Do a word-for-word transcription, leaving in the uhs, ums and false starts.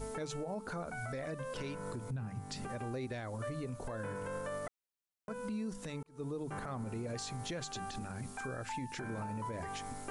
As Walcott bade Kate good night at a late hour, he inquired, "What do you think of the little comedy I suggested tonight for our future line of action?"